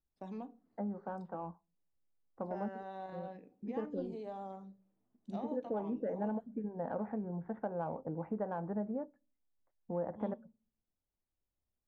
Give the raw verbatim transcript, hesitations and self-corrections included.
فاهمة؟ ايوه فهمت اه. طب ف والله فكره يعني كويسه. هي دي اه فكره طبعا كويسه ان انا هو ممكن اروح المستشفى الع- الوحيده اللي عندنا ديت واتكلم. مم.